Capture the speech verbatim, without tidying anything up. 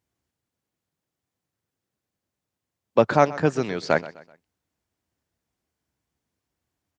Bakan kazanıyor sanki.